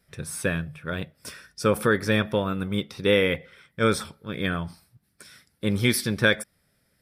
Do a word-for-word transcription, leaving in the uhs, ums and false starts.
to send, right? So for example, in the meet today, it was, you know, in Houston, Texas,